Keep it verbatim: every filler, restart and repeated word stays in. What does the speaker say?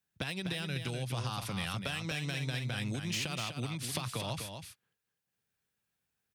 banging down her door for half an hour, bang, bang, bang, bang, bang, wouldn't shut up, wouldn't fuck off.